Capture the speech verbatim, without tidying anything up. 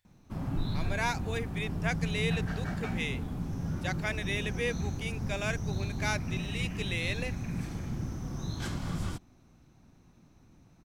हमरा ओहि वृद्धक लेल दुख भेल जखन रेलवे बुकिंग क्लर्क हुनका दिल्लीक लेल